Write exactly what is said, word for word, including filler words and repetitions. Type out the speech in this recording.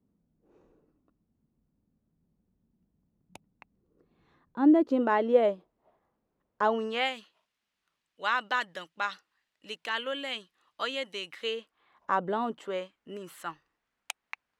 Anda chimbaliye awunye wabadankpa likalole oye degré a blanc otuẹ ni nsan.